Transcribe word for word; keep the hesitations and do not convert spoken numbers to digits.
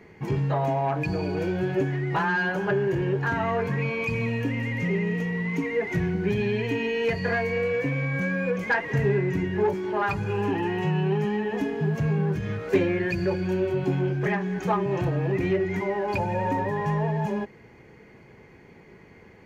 สอนหนูป่ามันเอาวีวีตรึงตัดพวกคลำเป็นนุ่มพระสงฆ์เมียนโท